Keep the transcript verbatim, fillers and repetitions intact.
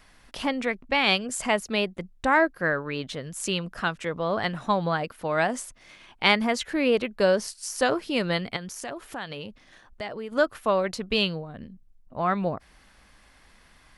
Kendrick Banks has made the darker regions seem comfortable and homelike for us, and has created ghosts so human and so funny that we look forward to being one, or more.